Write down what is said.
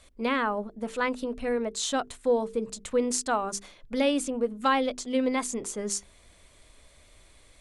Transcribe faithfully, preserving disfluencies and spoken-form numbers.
Now the flanking pyramids shot forth into twin stars, blazing with violet luminescences.